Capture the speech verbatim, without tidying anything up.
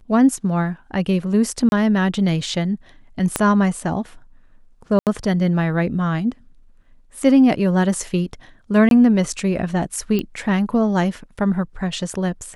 Once more I gave loose to my imagination and saw myself, clothed and in my right mind, sitting at Yoletta's feet, learning the mystery of that sweet, tranquil life from her precious lips.